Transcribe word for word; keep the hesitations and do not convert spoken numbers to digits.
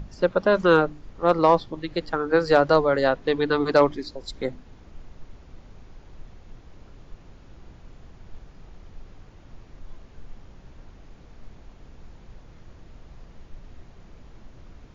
इससे पता है ना थोड़ा लॉस होने के चांसेस ज्यादा बढ़ जाते हैं बिना विदाउट रिसर्च के।